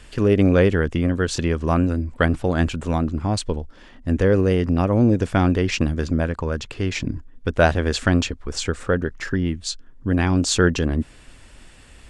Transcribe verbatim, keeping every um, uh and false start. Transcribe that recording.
Speculating later at the University of London, Grenfell entered the London Hospital, and there laid not only the foundation of his medical education, but that of his friendship with Sir Frederick Treves, renowned surgeon and